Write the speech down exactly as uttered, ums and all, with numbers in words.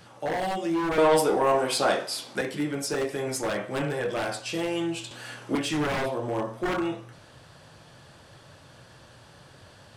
all the U R Ls that were on their sites. They could even say things like when they had last changed, which U R Ls were more important,